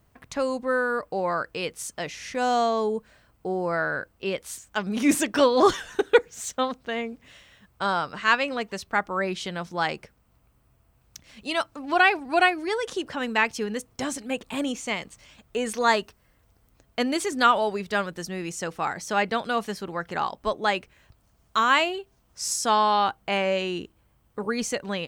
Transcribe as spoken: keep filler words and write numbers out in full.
October, or it's a show, or it's a musical or something. Um, having like this preparation of like, you know, what I what I really keep coming back to, and this doesn't make any sense, is like, and this is not what we've done with this movie so far, so I don't know if this would work at all, but like, I saw a recently